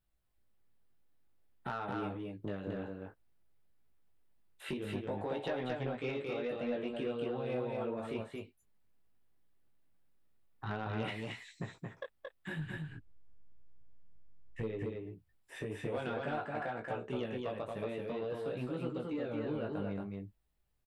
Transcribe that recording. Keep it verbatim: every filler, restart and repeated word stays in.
Ah, Ah, bien, bien, ya, ya, ya, ya. Firme, Firme, poco poco hecha, me hecha, me imagino imagino que que todavía tenga todavía tenga líquido de líquido de huevo o huevo algo o algo así. así. Ah, bien. Ah, bien. Sí, sí. Sí, Sí, sí. sí, Bueno, sí. Bueno, acá, acá, acá acá tortilla de tortilla de papa se papa ve se ve todo todo eso, eso, incluso incluso tortilla de tortilla de verdura verdura también. también.